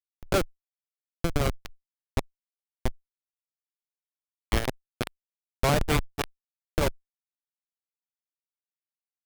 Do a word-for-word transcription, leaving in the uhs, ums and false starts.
widely